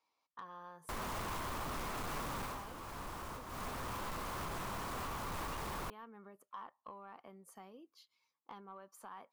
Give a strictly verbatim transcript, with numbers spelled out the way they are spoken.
Uh, so yeah, remember it's at Aura and Sage, and my website